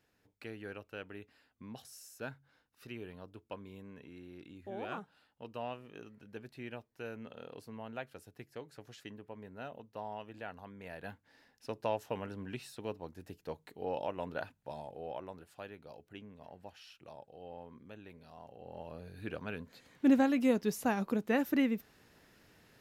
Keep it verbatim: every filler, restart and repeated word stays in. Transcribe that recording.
gjør at det blir masse frigjøring av dopamin i, i huet. Oh. Og da, det betyr at også når man legger fra seg TikTok, så forsvinner dopaminet, og da vil hjernen ha mer. Så at da får man liksom lyst til å gå tilbake til TikTok, og alle andre apper, og alle andre farger, og plinger, og varsler, og meldinger, og hurra med rundt. Men det er veldig gøy at du sier akkurat det, fordi vi